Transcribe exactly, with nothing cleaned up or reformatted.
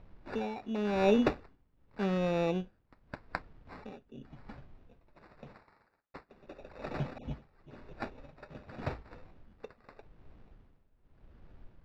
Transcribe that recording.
get my um